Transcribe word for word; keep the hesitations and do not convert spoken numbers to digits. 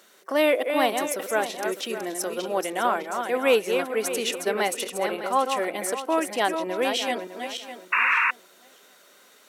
Clear acquaintance of Russian achievements of the modern art, a raising of prestige of domestic modern culture, and support young generation.